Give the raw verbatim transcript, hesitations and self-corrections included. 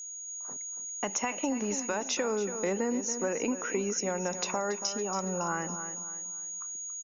Attacking these virtual villains will increase your notoriety online.